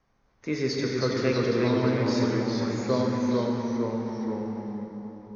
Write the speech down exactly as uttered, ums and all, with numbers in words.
This is to protect the loneliness from, from, from, from.